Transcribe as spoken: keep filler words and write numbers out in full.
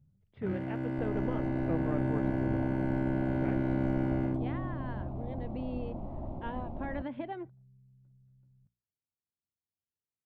to an episode a month over on Horses and Dogs, right? Yeah, we're going to be uh, part of the Hit 'em